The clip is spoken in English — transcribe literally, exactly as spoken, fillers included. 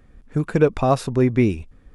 Who could it possibly be?